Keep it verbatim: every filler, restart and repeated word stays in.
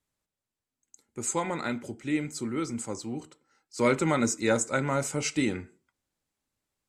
Bevor man ein Problem zu lösen versucht, sollte man es erst einmal verstehen.